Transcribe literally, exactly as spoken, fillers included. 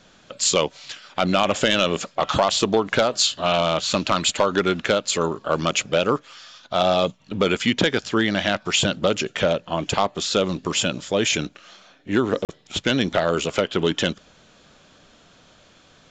So I'm not a fan of across-the-board cuts. Uh, sometimes targeted cuts are, are much better. Uh, but if you take a three point five percent budget cut on top of seven percent inflation, your spending power is effectively ten percent.